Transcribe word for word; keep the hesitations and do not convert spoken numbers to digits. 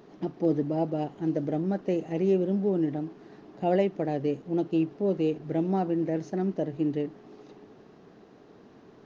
அப்போது பாபா அந்த பிரம்மத்தை அறிய விரும்புவனிடம், கவலைப்படாதே, உனக்கு இப்போதே பிரம்மாவின் தரிசனம் தருகின்றேன்.